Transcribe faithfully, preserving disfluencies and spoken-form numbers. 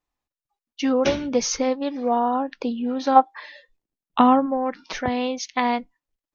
During the Civil War, the use of armored trains and